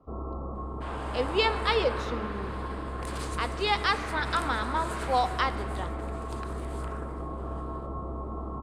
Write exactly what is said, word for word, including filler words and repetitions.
Ewiem ayɛ tum. Adeɛ asa ama amanfoɔ adeda.